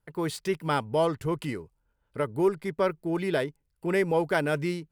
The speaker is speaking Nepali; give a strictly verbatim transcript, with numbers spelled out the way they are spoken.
को स्टिकमा बल ठोकियो र गोलकिपर कोलीलाई कुनै मौका नदिई